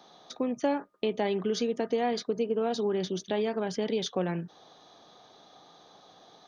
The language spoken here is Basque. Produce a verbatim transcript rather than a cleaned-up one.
Hezkuntza eta inklusibitatea eskutik doaz gure sustraiak baserri eskolan.